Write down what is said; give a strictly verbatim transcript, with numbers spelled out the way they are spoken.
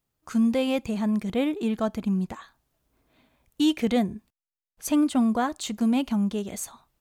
군대에 대한 글을 읽어드립니다. 이 글은 생존과 죽음의 경계에서